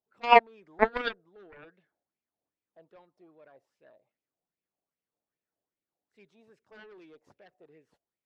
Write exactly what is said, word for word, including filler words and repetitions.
call me Lord, Lord, and don't do what I say. See, Jesus clearly expected his